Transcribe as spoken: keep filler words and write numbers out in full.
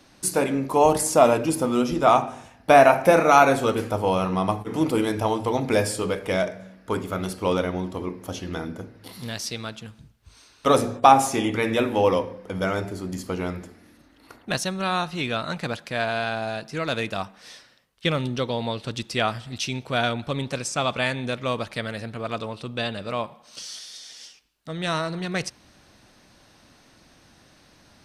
giusta rincorsa, la giusta velocità per atterrare sulla piattaforma, ma a quel punto diventa molto complesso perché poi ti fanno esplodere molto facilmente. Eh sì, immagino. Però se passi e li prendi al volo è veramente soddisfacente. Beh, sembra figa, anche perché, ti dirò la verità, io non gioco molto a G T A, il cinque un po' mi interessava prenderlo perché me ne hai sempre parlato molto bene, però non mi ha, non mi ha mai